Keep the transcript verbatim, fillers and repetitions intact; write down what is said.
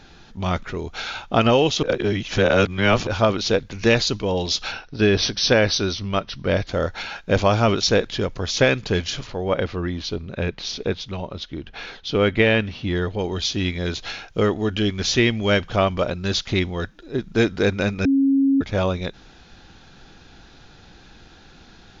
macro. And also now if I have it set to decibels, the success is much better. If I have it set to a percentage, for whatever reason, it's it's not as good. So again here what we're seeing is we're doing the same webcam, but in this case we're and, and we're telling it